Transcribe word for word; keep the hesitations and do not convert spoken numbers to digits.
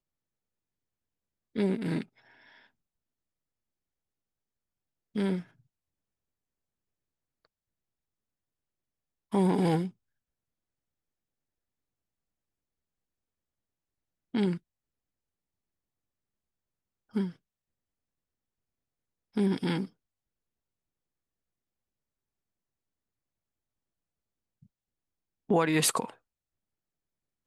うんうん。うん。うんうん。うん。うん。うんうん。終わりですか？